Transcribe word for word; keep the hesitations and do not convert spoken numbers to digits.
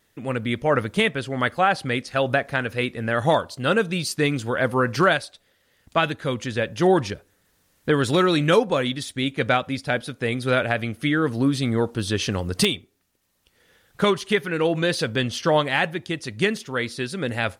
didn't want to be a part of a campus where my classmates held that kind of hate in their hearts. None of these things were ever addressed by the coaches at Georgia. There was literally nobody to speak about these types of things without having fear of losing your position on the team. Coach Kiffin and Ole Miss have been strong advocates against racism and have